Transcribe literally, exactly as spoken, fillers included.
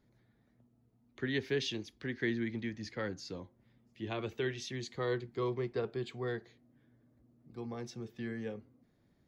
pretty efficient. It's pretty crazy what you can do with these cards. So if you have a thirty series card, go make that bitch work. Go mine some Ethereum.